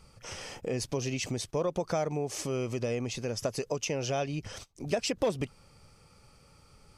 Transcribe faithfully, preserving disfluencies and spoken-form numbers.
Spożyliśmy sporo pokarmów, wydajemy się teraz tacy ociężali. Jak się pozbyć